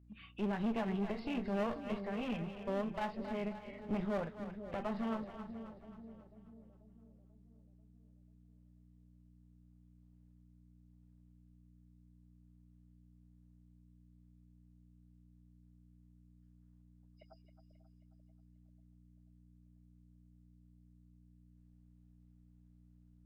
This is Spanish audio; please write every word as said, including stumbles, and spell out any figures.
Y mágicamente sí, todo está bien, todo pasa a ser mejor. ¿Te ha pasado?